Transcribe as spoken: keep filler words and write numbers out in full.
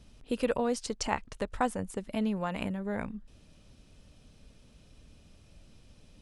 He could always detect the presence of anyone in a room.